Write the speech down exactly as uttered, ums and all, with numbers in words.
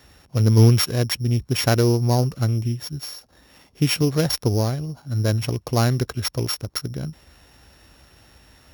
On the moon's edge beneath the shadow of Mount Angisus, he shall rest awhile, and then shall climb the crystal steps again.